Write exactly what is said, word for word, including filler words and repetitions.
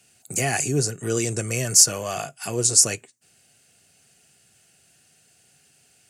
yeah, he wasn't really in demand. So uh, I was just like,